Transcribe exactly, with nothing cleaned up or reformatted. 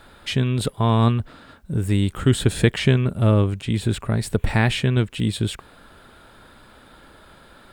on the crucifixion of Jesus Christ, the passion of Jesus Christ.